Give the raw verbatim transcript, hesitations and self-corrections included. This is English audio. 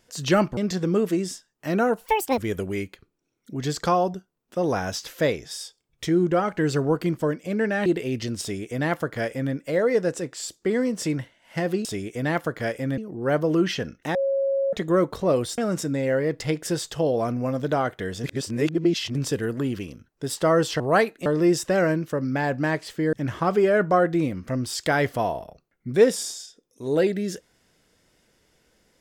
Let's jump into the movies and our first movie of the week, which is called The Last Face. Two doctors are working for an international agency in Africa in an area that's experiencing heavy in Africa in a revolution. As to grow close, violence in the area takes its toll on one of the doctors and just need to be considered leaving. The stars right Charlize Theron from Mad Max Fury and Javier Bardem from Skyfall. This, ladies